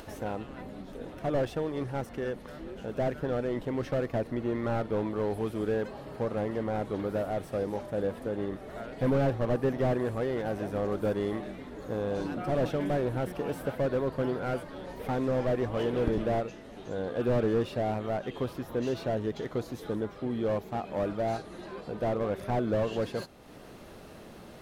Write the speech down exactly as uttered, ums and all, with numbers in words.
تلاش اون این هست که در کنار اینکه مشارکت میدیم مردم رو، حضور پررنگ مردم رو در عرصه‌های مختلف داریم، حمایت‌ها و دلگرمی‌های این عزیزان رو داریم، تلاشمون بر این هست که استفاده بکنیم از فناوری‌های نوین در اداره شهر و اکوسیستم شهر یک اکوسیستم پویا، فعال و در واقع خلاق باشه.